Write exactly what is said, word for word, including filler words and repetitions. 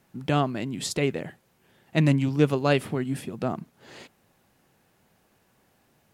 dumb and you stay there. And then you live a life where you feel dumb.